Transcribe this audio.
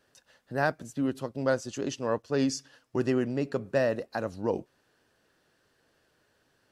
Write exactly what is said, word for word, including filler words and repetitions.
It happens to be we're talking about a situation or a place where they would make a bed out of rope.